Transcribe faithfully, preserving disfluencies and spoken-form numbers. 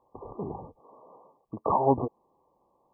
We called